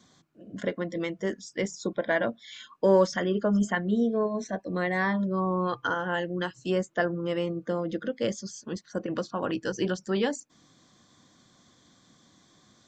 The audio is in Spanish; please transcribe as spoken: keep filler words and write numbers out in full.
frecuentemente, es es súper raro, o salir con mis amigos a tomar algo, a alguna fiesta, algún evento. Yo creo que esos son mis pasatiempos favoritos. ¿Y los tuyos?